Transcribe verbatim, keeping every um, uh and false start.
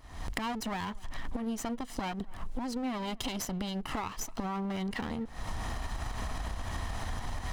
God's wrath, when he sent the flood, was merely a case of being cross along mankind.